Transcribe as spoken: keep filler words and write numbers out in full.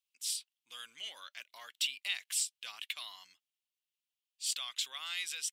Learn more at R T X dot com. Stocks rise as